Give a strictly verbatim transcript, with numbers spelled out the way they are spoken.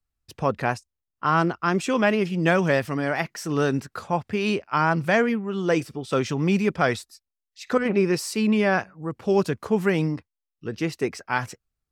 podcast. And I'm sure many of you know her from her excellent copy and very relatable social media posts. She's currently the senior reporter covering logistics at